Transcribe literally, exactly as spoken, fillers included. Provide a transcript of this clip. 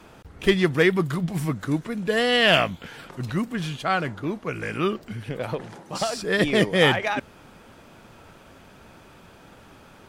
Can you blame a Gooper for gooping? Damn. The Goopers are trying to goop a little. Oh, fuck Shit. you. I got...